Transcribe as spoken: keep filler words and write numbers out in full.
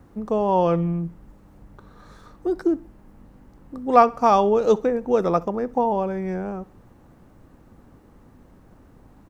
ก่อนก็คือกูรักเขาเออกูรักเขาไม่พออะไรเงี้ย